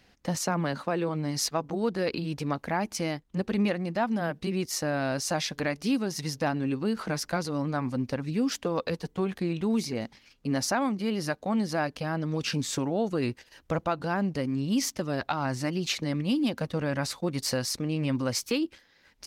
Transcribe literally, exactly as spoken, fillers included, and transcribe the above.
та самая хваленная свобода и демократия. Например, недавно певица Саша Градива, звезда нулевых, рассказывала нам в интервью, что это только иллюзия. И на самом деле законы за океаном очень суровые, пропаганда неистовая, а за личное мнение, которое расходится с мнением властей,